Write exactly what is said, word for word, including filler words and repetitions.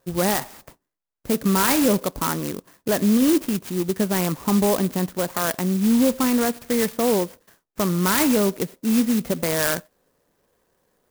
Rest. Take my yoke upon you. Let me teach you, because I am humble and gentle at heart, and you will find rest for your souls. For my yoke is easy to bear,